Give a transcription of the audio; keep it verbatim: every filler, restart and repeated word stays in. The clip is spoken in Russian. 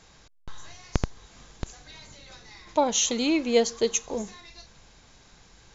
пошли весточку